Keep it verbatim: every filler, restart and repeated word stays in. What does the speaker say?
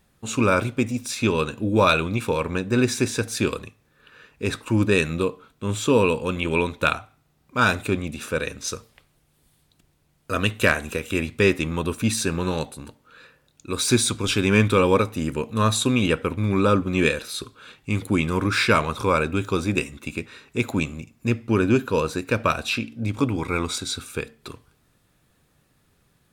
sulla ripetizione uguale uniforme delle stesse azioni, escludendo non solo ogni volontà, ma anche ogni differenza. La meccanica che ripete in modo fisso e monotono lo stesso procedimento lavorativo non assomiglia per nulla all'universo, in cui non riusciamo a trovare due cose identiche e quindi neppure due cose capaci di produrre lo stesso effetto.